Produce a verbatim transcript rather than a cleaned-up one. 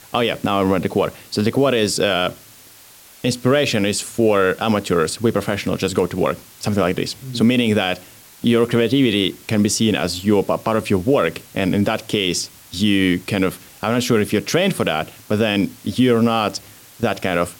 Oh yeah, now I remember the quote. So the quote is, uh, inspiration is for amateurs, we professionals just go to work, something like this. Mm-hmm. So meaning that your creativity can be seen as your part of your work, and in that case, you kind of, I'm not sure if you're trained for that, but then you're not that kind of